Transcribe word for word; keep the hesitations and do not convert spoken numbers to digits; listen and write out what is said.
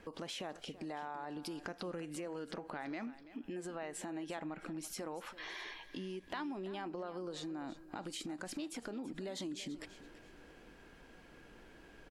площадки для людей, которые делают руками. Называется она «Ярмарка мастеров». И там у меня была выложена обычная косметика, ну, для женщин.